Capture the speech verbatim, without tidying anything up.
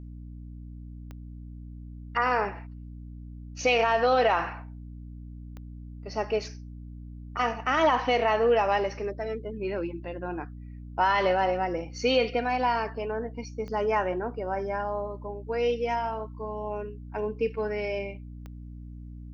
Ah, segadora. O sea, que es... Ah, ah, la cerradura, vale, es que no te había entendido bien, perdona. Vale, vale, vale. Sí, el tema de la que no necesites la llave, ¿no? Que vaya o con huella o con algún tipo de...